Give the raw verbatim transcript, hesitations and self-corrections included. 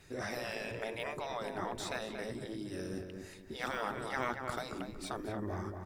Man indgår en aftale i uh, Iran-Irak-krigen, som er